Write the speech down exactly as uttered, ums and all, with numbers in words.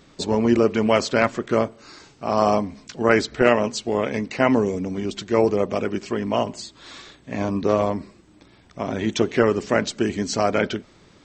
When we lived in West Africa, um, Ray's parents were in Cameroon, and we used to go there about every three months. And um, uh, he took care of the French-speaking side. I took